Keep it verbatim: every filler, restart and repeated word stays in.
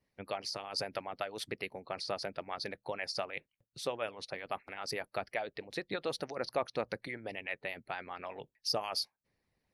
kanssa asentamaan tai U S B-tikun kanssa asentamaan sinne konesaliin sovellusta, jota ne asiakkaat käytti. Mutta sitten jo tuosta vuodesta kaksituhattakymmenen eteenpäin mä oon ollut SaaS